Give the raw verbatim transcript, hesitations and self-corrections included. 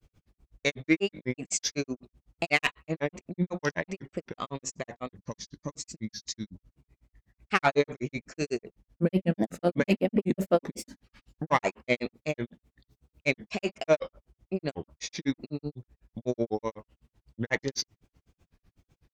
It really needs to, and I, and I think, you know what, I did put the onus back on the coach. The coach needs to, however he could, make him make him be focused, right, and and and take up, you know, shooting or not just